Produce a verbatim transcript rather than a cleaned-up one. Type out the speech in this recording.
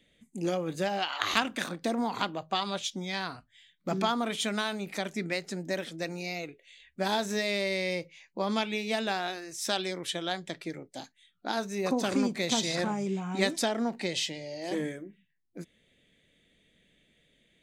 לא, זה אחר כך יותר מאוחר, בפעם השנייה. בפעם הראשונה אני הכרתי בעצם דרך דניאל, ואז אה, הוא אמר לי, יאללה, סע לירושלים, תכיר אותה. ואז יצרנו קשר, יצרנו קשר. כן.